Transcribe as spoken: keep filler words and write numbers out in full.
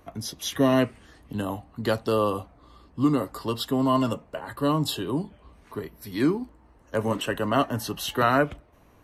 and subscribe. You know, we got the lunar eclipse going on in the background too. Great view. Everyone check them out and subscribe.